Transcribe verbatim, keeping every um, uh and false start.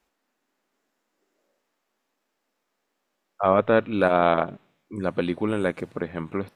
Avatar, la, la película en la que, por ejemplo,